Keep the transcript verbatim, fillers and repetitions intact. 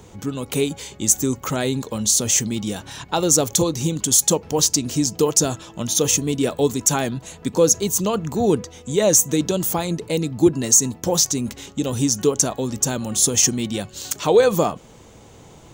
Bruno K is still crying on social media. Others have told him to stop posting his daughter on social media all the time because it's not good. Yes, they don't find any goodness in posting, you know, his daughter all the time on social media. However,